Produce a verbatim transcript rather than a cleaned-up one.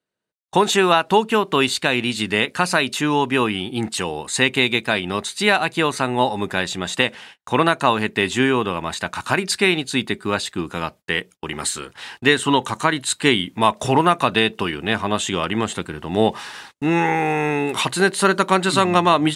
今週は東京都医師会理事で葛西中央病院院長、整形外科医の土屋昭夫さんをお迎えしまして、コロナ禍を経て重要度が増したかかりつけ医について詳しく伺っております。で、そのかかりつけ医、まあコロナ禍でというね話がありましたけれども、うーん発熱された患者さんがまあ